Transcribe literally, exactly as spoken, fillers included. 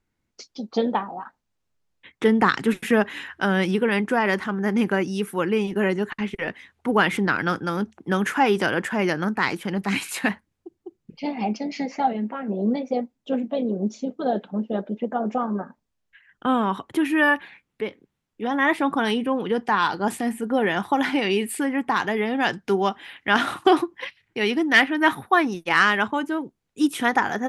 这真打呀？真打，就是呃一个人拽着他们的那个衣服，另一个人就开始不管是哪儿能能能踹一脚就踹一脚，能打一拳就打一拳。这还真是校园霸凌，那些就是被你们欺负的同学不去告状吗？嗯，就是别原来的时候可能一中午就打个三四个人，后来有一次就打的人有点多，然后有一个男生在换牙，然后就一拳打了他